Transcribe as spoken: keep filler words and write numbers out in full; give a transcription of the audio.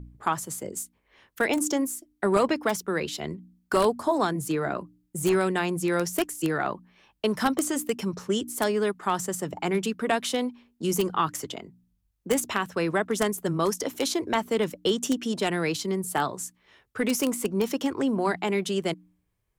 processes. For instance, aerobic respiration, Go colon zero, zero nine zero six zero, encompasses the complete cellular process of energy production using oxygen. This pathway represents the most efficient method of A T P generation in cells, producing significantly more energy than